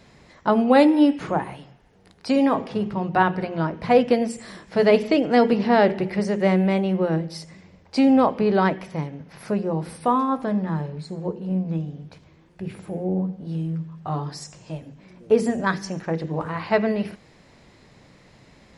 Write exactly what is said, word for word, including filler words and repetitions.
And when you pray, do not keep on babbling like pagans, for they think they'll be heard because of their many words. Do not be like them, for your Father knows what you need before you ask him. Isn't that incredible? Our Heavenly